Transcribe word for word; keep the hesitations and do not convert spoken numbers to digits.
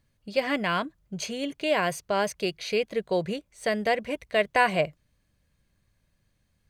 यह नाम झील के आसपास के क्षेत्र को भी संदर्भित करता है।